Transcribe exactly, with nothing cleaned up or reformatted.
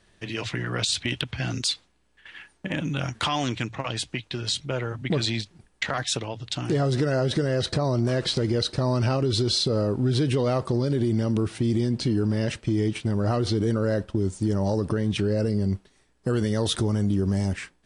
Ideal for your recipe. It depends. And uh, Colin can probably speak to this better because well, he tracks it all the time. Yeah, I was gonna I was gonna ask Colin next. I guess Colin, how does this uh, residual alkalinity number feed into your mash pH number? How does it interact with you know all the grains you're adding and everything else going into your mash?